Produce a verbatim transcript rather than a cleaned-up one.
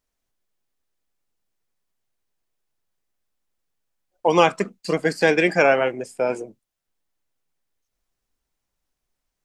Onu artık profesyonellerin karar vermesi lazım.